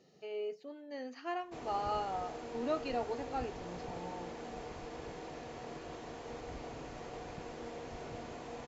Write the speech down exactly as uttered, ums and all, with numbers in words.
쏟는 사랑과 노력이라고 생각이 들어서